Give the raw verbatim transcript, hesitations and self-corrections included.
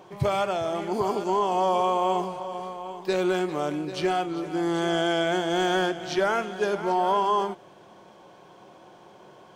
پرم آقا دل من جلده جلده بام